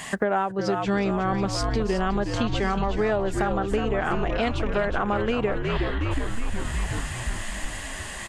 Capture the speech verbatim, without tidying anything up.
I was a dreamer, I'm a student, I'm a teacher, I'm a realist, I'm a leader, I'm an introvert, I'm a leader.